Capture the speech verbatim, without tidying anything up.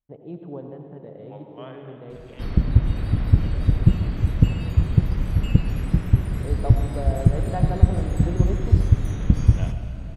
لقيت ولا انت لقيت في العيد؟ طب العيد بتاعك ده مثلا بتنزله نفسه؟